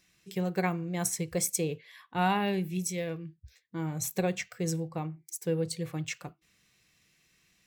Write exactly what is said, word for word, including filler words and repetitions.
килограмм мяса и костей, а в виде а, строчек и звука с твоего телефончика.